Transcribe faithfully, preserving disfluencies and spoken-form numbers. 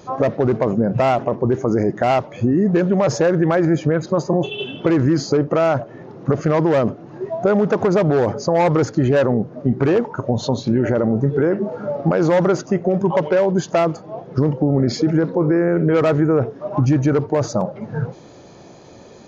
para poder pavimentar, para poder fazer recap e dentro de uma série de mais investimentos que nós estamos previstos aí para o final do ano. Então é muita coisa boa. São obras que geram emprego, que a construção civil gera muito emprego, mas obras que cumprem o papel do Estado, junto com o município, de poder melhorar a vida, o dia a dia da população.